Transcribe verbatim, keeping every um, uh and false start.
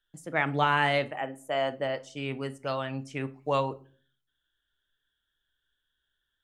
Instagram Live and said that she was going to, quote,